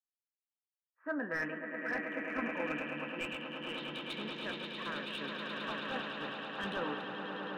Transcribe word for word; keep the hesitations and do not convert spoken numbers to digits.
Similarly, Preston Organ was later split into two separate parishes of Preston and Oldham.